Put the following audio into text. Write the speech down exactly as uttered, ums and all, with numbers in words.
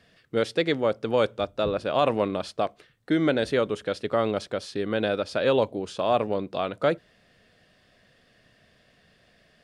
Myös tekin voitte voittaa tällaisen arvonnasta. Kymmenen sijoituskästi kangaskassia menee tässä elokuussa arvontaan. Kaik-